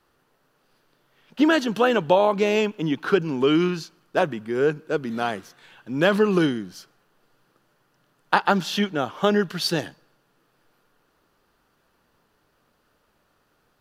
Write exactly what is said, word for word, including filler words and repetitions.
Can you imagine playing a ball game and you couldn't lose? That'd be good. That'd be nice. Never lose. I, I'm shooting one hundred percent.